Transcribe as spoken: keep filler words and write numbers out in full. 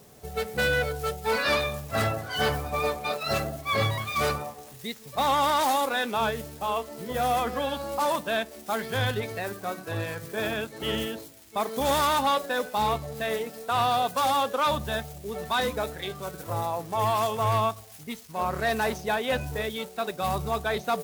Vytvorenaj sa kniežu saude, a želiteľka zebe zís. Partuoha te upastej stava draude, uzvajga kritot grau mala. Vytvorenaj sa jeste, i tad gazno gaj sa